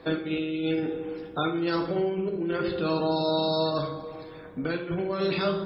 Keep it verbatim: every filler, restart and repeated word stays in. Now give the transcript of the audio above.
أم يقولون افتراه بل هو الحق